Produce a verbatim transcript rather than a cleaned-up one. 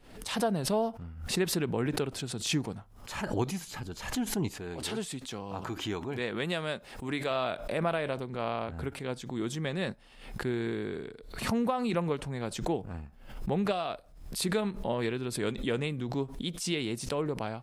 찾아내서 음. 시냅스를 멀리 떨어뜨려서 지우거나. 차, 어디서 찾아? 찾을 수는 있어요. 어, 찾을 수 있죠. 아, 그 기억을? 네, 왜냐하면 우리가 엠알아이라던가 네. 그렇게 해가지고 요즘에는 그 형광 이런 걸 통해 가지고 네. 뭔가 지금 어, 예를 들어서 연, 연예인 누구 있지의 예지 떠올려봐요.